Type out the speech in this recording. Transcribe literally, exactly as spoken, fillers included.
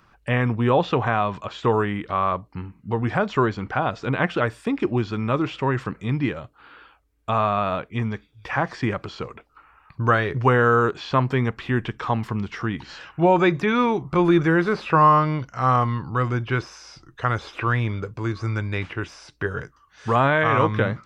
And we also have a story uh, where we had stories in past. And actually, I think it was another story from India uh, in the taxi episode. Right. Where something appeared to come from the trees. Well, they do believe there is a strong um, religious kind of stream that believes in the nature spirit. Right. Um, okay.